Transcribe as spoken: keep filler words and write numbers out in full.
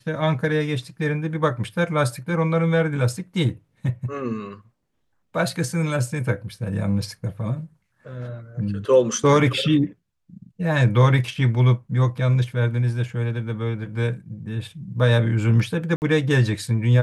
İşte Ankara'ya geçtiklerinde bir bakmışlar lastikler onların verdiği lastik değil. Hmm. Başkasının lastiğini takmışlar yanlışlıkla falan. Ee, Hmm. kötü olmuştur. Doğru kişiyi yani doğru kişiyi bulup yok yanlış verdiniz de şöyledir de böyledir de diye bayağı bir üzülmüşler. Bir de buraya geleceksin. Dünya